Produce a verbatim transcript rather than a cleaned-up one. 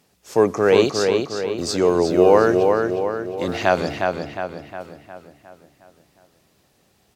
For great, for great is your reward in heaven.